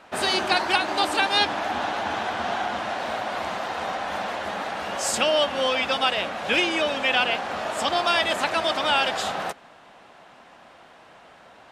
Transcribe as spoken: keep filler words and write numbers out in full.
追加グランドスラム、勝負を挑まれ塁を埋められ、その前で坂本が歩き